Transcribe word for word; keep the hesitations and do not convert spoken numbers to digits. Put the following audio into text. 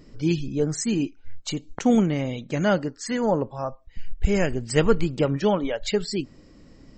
di yangsi chi tungne gana ge tseol pa peya ge zeba di gamjol ya chepsi